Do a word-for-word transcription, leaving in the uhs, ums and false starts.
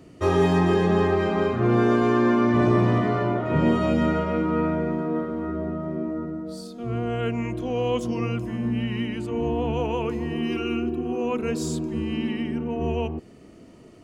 Sento sul viso il tuo respiro.